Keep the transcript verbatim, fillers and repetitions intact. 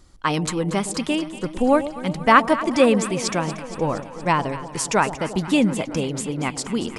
I am to investigate, report, and back up the Damesley strike, or rather, the strike that begins at Damesley next week.